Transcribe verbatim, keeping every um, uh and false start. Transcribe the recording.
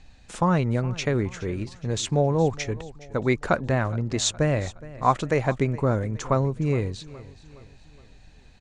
Fine young cherry trees in a small orchard that we cut down in despair after they had been growing twelve years.